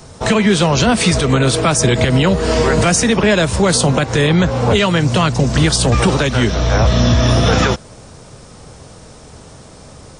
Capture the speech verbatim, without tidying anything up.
Curieux engin, fils de monospace et de camion, va célébrer à la fois son baptême et en même temps accomplir son tour d'adieu.